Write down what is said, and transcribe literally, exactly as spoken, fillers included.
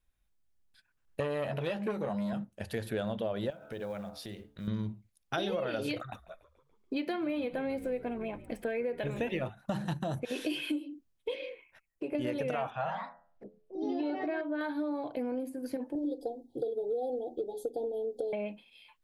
Eh, en realidad estudio economía, estoy estudiando todavía, pero bueno, sí, mm, algo Sí, yo, relacionado. yo también, yo también estudio economía, estoy de ¿En términos. serio? Sí, qué ¿Y de qué casualidad. trabajas? Yo trabajo en una institución pública del gobierno y básicamente